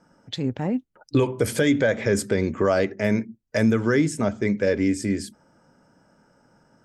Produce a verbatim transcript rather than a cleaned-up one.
to you, Pete? Look, the feedback has been great. And, and the reason I think that is, is